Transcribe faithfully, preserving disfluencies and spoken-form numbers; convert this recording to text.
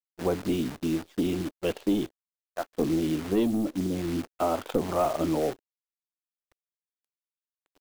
wedi dirtrin, felly gallwn ni ddim mynd â'r llyfrau yn ôl.